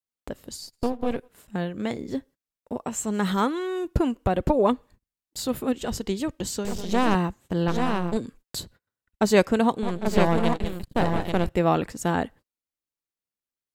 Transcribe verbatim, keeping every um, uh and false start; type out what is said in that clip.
för stor för mig. Och alltså när han pumpade på så för, alltså det gjorde så jävla ont. Alltså jag kunde ha ont dagen efter för att det var liksom så här.